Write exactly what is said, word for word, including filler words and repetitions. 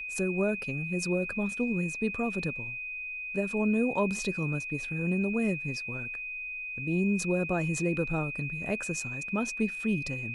So working his work must always be profitable. Therefore no obstacle must be thrown in the way of his work. The means whereby his labour power can be exercised must be free to him.